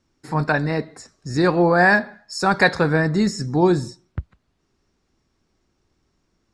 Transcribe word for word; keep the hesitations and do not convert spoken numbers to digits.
Fontanettes, zéro un, cent quatre-vingt-dix Beauce